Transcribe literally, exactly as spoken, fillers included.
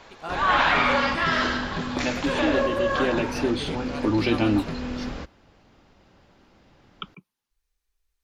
Délégué à l'accès aux soins prolongé d'un an.